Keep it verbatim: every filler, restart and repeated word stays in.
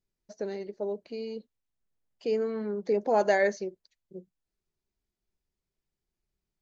né? Ele falou que quem não tem o paladar, assim,